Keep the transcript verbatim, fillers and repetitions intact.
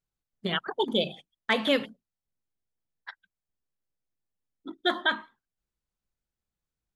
Mira, aparte que hay que